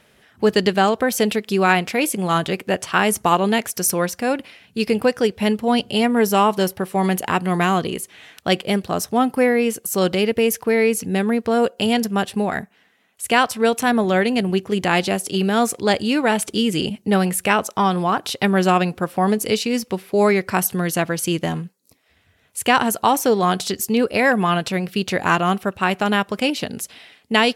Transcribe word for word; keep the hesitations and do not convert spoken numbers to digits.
With a developer-centric U I and tracing logic that ties bottlenecks to source code, you can quickly pinpoint and resolve those performance abnormalities, like N plus one queries, slow database queries, memory bloat, and much more. Scout's real-time alerting and weekly digest emails let you rest easy, knowing Scout's on watch and resolving performance issues before your customers ever see them. Scout has also launched its new error monitoring feature add-on for Python applications. Now you